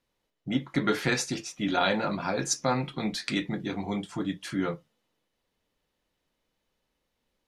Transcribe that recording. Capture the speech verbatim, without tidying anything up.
Wiebke befestigt die Leine am Halsband und geht mit ihrem Hund vor die Tür.